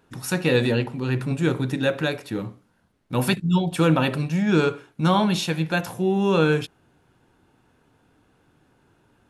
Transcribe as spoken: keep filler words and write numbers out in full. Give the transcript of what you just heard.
Pour ça qu'elle avait réco- répondu à côté de la plaque, tu vois. Mais en fait, non, tu vois, elle m'a répondu, euh, non, mais je savais pas trop. euh,